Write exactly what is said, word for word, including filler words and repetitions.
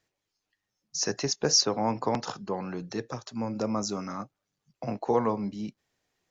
Cette espèce se rencontre dans le département d'Amazonas en Colombie